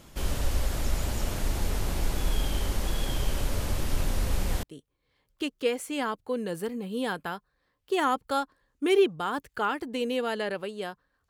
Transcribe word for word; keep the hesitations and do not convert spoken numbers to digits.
کہ کیسے آپ کو نظر نہیں آتا کہ آپ کا میری بات کاٹ دینے والا رویہ